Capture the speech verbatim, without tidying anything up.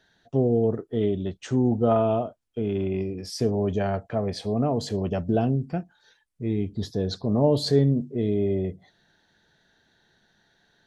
por eh, lechuga, eh, cebolla cabezona o cebolla blanca, eh, que ustedes conocen. eh,